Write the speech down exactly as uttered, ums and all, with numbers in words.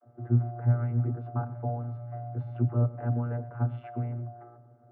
Bluetooth pairing with the smartphones, the Super AMOLED touchscreen,